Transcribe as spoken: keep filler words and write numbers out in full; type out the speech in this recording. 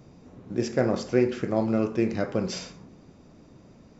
this kind of strange phenomenal thing happens.